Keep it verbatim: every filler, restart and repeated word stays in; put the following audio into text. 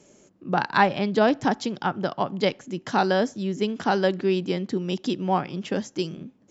but I enjoy touching up the objects the colours using colour gradient to make it more interesting